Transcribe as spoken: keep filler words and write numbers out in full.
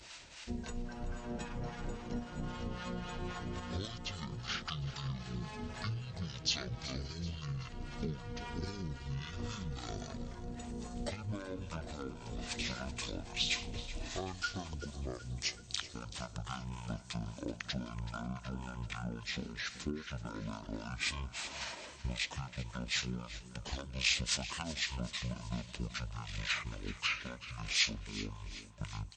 bekannteste Verkehrsmittel in der portugiesischen Hauptstadt Lissabon.